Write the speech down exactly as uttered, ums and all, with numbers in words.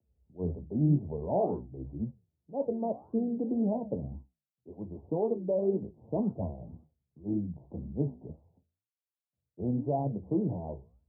Where the bees were always busy, nothing much seemed to be happening. It was the sort of day that sometimes leads to mischief. Inside the treehouse,